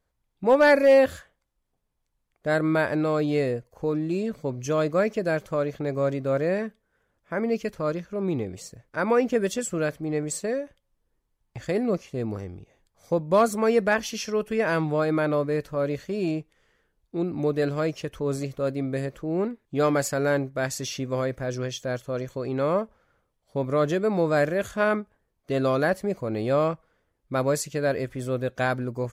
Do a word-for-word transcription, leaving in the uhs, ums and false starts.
مورخ در معنای کلی خب جایگاهی که در تاریخ نگاری داره همینه که تاریخ رو می نویسه. اما این که به چه صورت می نویسه خیلی نکته مهمیه. خب باز ما یه بخشش رو توی انواع منابع تاریخی، اون مدل هایی که توضیح دادیم بهتون، یا مثلا بحث شیوه های پژوهش در تاریخ و اینا، خب راجع به مورخ هم دلالت میکنه، یا مباحثی که در اپیزود قبل گفت